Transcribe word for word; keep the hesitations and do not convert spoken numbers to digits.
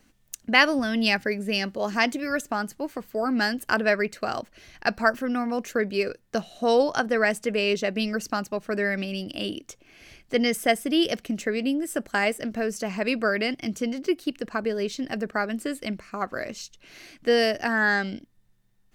Babylonia, for example, had to be responsible for four months out of every twelve, apart from normal tribute, the whole of the rest of Asia being responsible for the remaining eight. The necessity of contributing the supplies imposed a heavy burden and tended to keep the population of the provinces impoverished. The um,